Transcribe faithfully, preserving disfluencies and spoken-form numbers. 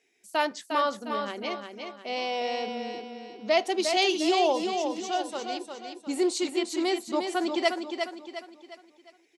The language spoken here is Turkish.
Sen çıkmazdım yani. yani. Ee, ee, ve tabii ve şey tabii iyi oldu. Çünkü şöyle söyleyeyim. Bizim şirketimiz doksan ikide